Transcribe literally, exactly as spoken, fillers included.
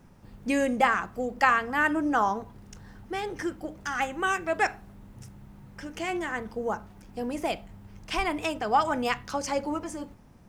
ยืนด่ากูกลางหน้ารุ่นน้องแม่งคือกูอายมากแล้วแบบคือแค่งานกูอะยังไม่เสร็จแค่นั้นเองแต่ว่าวันเนี้ยเขาใช้กูไม่ไปซื้อ